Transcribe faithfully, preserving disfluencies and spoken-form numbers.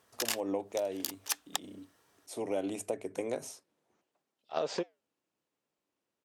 como loca y, y surrealista que tengas? Ah, sí.